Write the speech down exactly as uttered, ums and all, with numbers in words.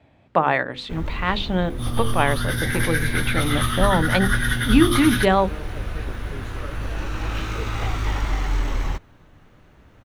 buyers, you know, passionate book buyers like the people you feature in the film. And you do delve